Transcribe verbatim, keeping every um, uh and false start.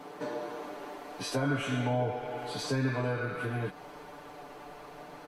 establishing more sustainable urban communities.